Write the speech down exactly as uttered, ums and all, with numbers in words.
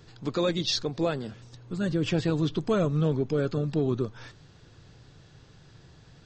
в экологическом плане? Вы знаете, вот сейчас я выступаю много по этому поводу.